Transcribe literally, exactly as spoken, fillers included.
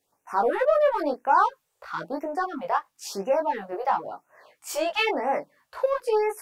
바로 일 번을 보니까 답이 등장합니다. 지게발급이 나와요. 지게는 토지